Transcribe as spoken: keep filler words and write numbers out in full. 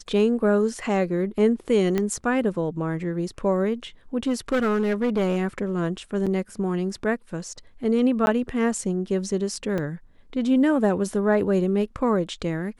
Jane grows haggard and thin in spite of old Marjorie's porridge, which is put on every day after lunch for the next morning's breakfast, and anybody passing gives it a stir. Did you know that was the right way to make porridge, Derek?